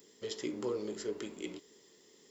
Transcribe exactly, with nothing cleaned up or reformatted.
domestic bond makes a big